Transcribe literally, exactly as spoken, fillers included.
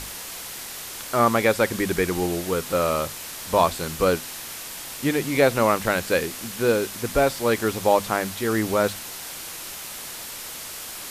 Um, I guess that can be debatable with uh, Boston, but you know, you guys know what I'm trying to say. The the best Lakers of all time, Jerry West.